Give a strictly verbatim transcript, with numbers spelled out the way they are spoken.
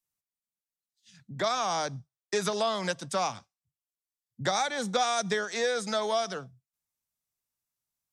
God is alone at the top. God is God, there is no other.